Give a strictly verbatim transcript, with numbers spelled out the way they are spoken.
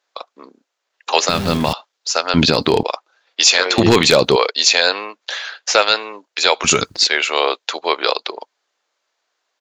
嗯，投三分吧，三分比较多吧。以前突破比较多，以前三分比较不准，所以说突破比较多。